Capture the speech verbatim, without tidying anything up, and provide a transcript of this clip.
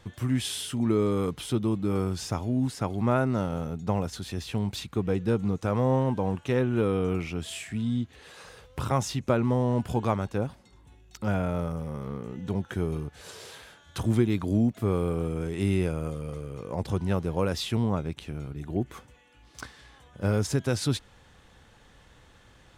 plus sous le pseudo de Saru, Saruman, euh, dans l'association Psycho by Dub notamment, dans lequel euh, je suis principalement programmateur. Euh, donc euh, trouver les groupes euh, et euh, entretenir des relations avec euh, les groupes. Euh, cette association